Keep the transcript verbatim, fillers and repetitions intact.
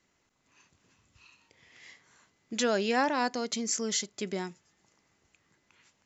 джой я рад очень слышать тебя